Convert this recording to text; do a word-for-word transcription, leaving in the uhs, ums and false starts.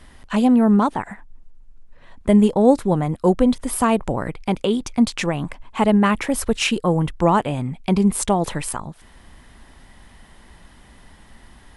I am your mother." Then the old woman opened the sideboard and ate and drank, had a mattress which she owned brought in, and installed herself.